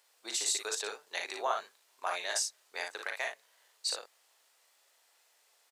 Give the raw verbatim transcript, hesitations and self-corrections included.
which is equals to negative one minus, we have the bracket. So